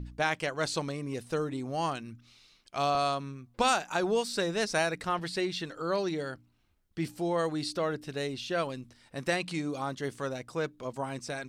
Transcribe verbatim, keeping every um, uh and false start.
back at WrestleMania thirty-one. Um, but I will say this. I had a conversation earlier before we started today's show, and, and thank you, Andre, for that clip of Ryan Satin